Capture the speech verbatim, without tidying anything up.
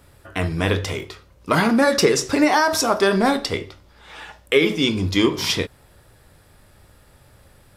and meditate. Learn how to meditate. There's plenty of apps out there to meditate. Anything you can do, shit.